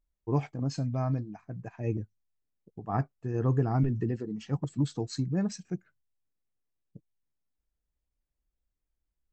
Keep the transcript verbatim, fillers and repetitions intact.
ورحت مثلا بعمل لحد حاجه، وبعت راجل عامل دليفري، مش هياخد فلوس توصيل؟ ما هي نفس الفكره.